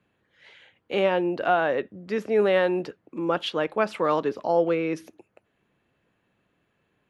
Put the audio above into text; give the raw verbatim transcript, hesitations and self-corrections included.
And uh, Disneyland, much like Westworld, is always